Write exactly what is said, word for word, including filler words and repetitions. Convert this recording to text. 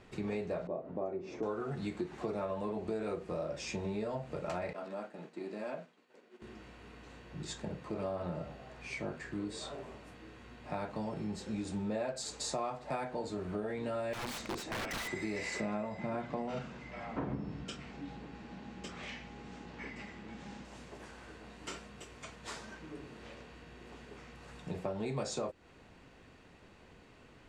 If you made that body shorter, you could put on a little bit of uh, chenille, but I, I'm not going to do that. I'm just going to put on a chartreuse hackle. You can use Metz. Soft hackles are very nice. This happens to be a saddle hackle. And if I leave myself